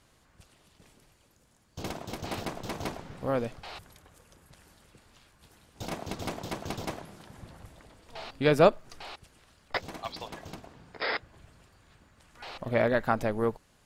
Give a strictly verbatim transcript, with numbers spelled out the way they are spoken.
Where are they? You guys up? I'm still here. Okay, I got contact real quick.